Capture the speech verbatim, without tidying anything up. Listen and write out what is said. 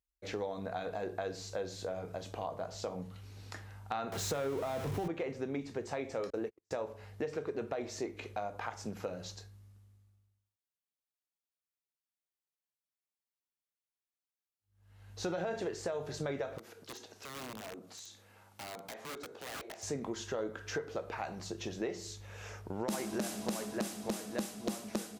later on as, as, uh, as part of that song. Um, so uh, before we get into the meat and potato of the lick itself, let's look at the basic uh, pattern first. So the Hurter itself is made up of just three notes. Um, if we were to play a single stroke triplet pattern such as this, right, left, right, left, right, left, one,